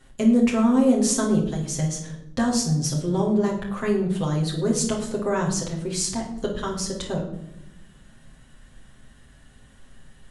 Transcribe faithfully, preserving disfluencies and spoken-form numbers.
In the dry and sunny places, dozens of long-legged crane flies whizzed off the grass at every step the passer took.